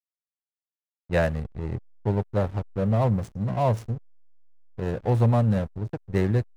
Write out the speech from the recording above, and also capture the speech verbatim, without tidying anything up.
Yani e, psikologlar haklarını almasın mı? Alsın. E, o zaman ne yapılacak? Devlet